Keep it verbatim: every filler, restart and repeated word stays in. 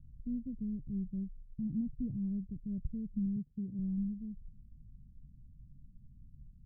These are great evils, and it must be added that they appear to me to be irremediable.